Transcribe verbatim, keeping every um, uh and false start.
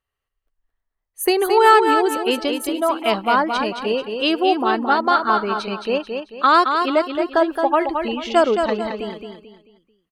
Xinhua news એજન્સીનો અહેવાલ છે કે એવું માનવામાં આવે છે કે આગ ઇલેક્ટ્રિકલ ફોલ્ટથી શરૂ થઈ હતી.